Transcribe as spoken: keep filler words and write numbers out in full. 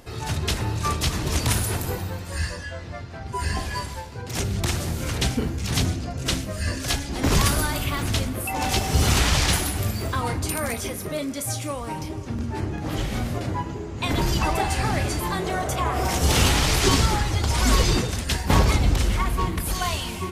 Has been destroyed. Enemy Our turret is under attack.